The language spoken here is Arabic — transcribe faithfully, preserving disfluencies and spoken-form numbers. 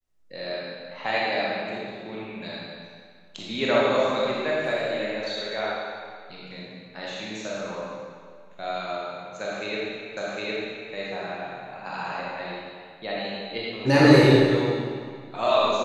آه، حاجة ممكن تكون آه، كبيرة وضخمة جدا، فجأة يلاقي نفسه رجع يمكن عشرين سنة لورا. فمساء الخير، مساء الخير، كيف ه... ه... ه... هي... يعني ايه نعمل ممكن ايه؟ تو اه بالظبط.